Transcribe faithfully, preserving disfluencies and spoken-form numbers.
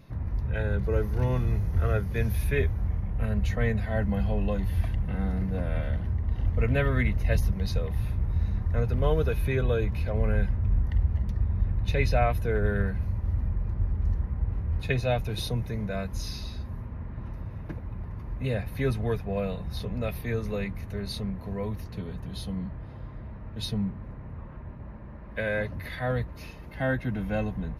uh, but I've run and I've been fit and trained hard my whole life, and uh, but I've never really tested myself. And at the moment I feel like I want to chase after chase after something that's, yeah, feels worthwhile, something that feels like there's some growth to it, there's some there's some uh, character character development